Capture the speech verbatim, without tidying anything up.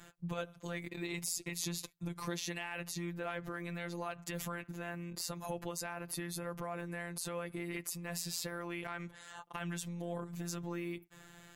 but like it's it's just the Christian attitude that I bring in there is a lot different than some hopeless attitudes that are brought in there, and so like it, it's necessarily I'm I'm just more visibly